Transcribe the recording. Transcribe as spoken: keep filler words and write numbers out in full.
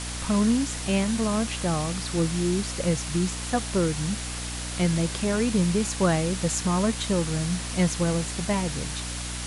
Ponies and large dogs were used as beasts of burden, and they carried in this way the smaller children as well as the baggage.